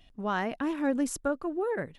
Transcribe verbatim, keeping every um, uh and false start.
Why, I hardly spoke a word.